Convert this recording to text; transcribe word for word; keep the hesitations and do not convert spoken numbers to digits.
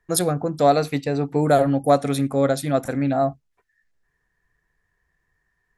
No se juegan con todas las fichas, eso puede durar uno cuatro o cinco horas y no ha terminado.